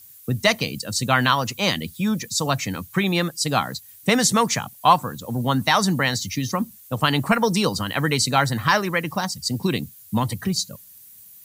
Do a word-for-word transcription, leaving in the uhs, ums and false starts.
With decades of cigar knowledge and a huge selection of premium cigars, Famous Smoke Shop offers over one thousand brands to choose from. You'll find incredible deals on everyday cigars and highly rated classics, including Monte Cristo.